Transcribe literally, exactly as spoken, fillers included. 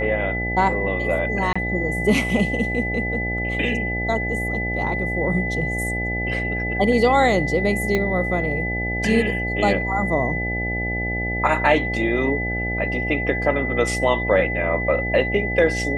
Yeah, that I love that. Laugh to this day. He's got this like bag of oranges, and he's orange. It makes it even more funny. Do you like yeah. Marvel? I, I do. I do think they're kind of in a slump right now, but I think they're